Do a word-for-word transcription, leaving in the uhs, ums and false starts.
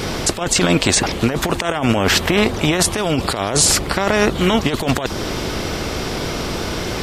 spațiile închise. Nepurtarea măștii este un caz care nu e compatibil